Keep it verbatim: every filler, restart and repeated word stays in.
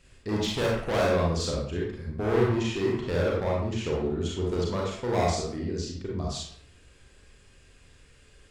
H kept quiet on the subject, and bore his shaved head upon his shoulders with as much philosophy as he could muster.